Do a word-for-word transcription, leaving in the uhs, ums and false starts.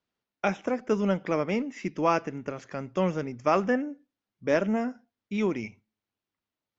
Es tracta d'un enclavament situat entre els cantons de Nidwalden, Berna i Uri.